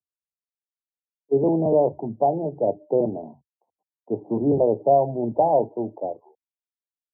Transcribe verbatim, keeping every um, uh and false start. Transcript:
Era una de les companyes de Tena, que sovint la deixava muntar al seu carro.